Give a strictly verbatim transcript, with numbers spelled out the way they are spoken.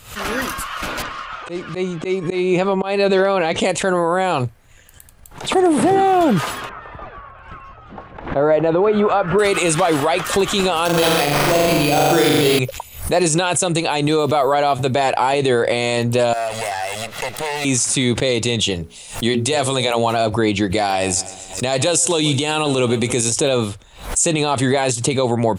They, they, they, they have a mind of their own. I can't turn them around. Turn them around! Alright, now the way you upgrade is by right-clicking on them and playing the upgrade thing. That is not something I knew about right off the bat either, and uh, yeah, it pays to pay attention. You're definitely going to want to upgrade your guys. Now, it does slow you down a little bit because instead of sending off your guys to take over more